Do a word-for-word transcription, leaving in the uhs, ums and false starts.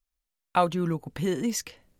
Audiologopædisk